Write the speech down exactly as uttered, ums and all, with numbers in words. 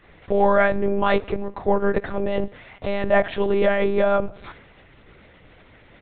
for a new mic and recorder to come in, and actually I um,